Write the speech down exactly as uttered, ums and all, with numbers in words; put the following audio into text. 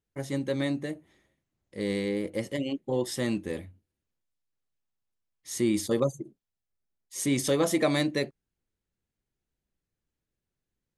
recientemente, eh, es en un call center. Sí, soy basi- sí, soy básicamente,